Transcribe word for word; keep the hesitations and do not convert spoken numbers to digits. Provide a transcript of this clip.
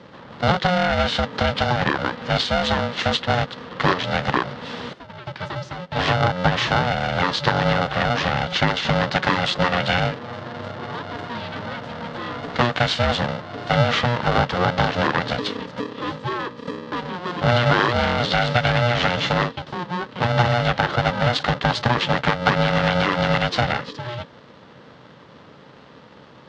Это субтитрирование. Засозан чувствует кожный грим. Живот большой, просто неуклюжий, чаще натыкаясь на людей. Только снизу, конечно, вот его должны видеть. Внимание, здесь беременная женщина. Когда люди приходят близко, то страшно, как бы не видели, не вылетели.